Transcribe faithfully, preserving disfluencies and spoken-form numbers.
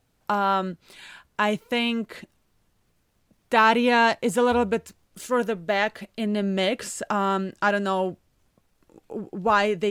Um, I think Daria is a little bit further back in the mix. Um, I don't know why they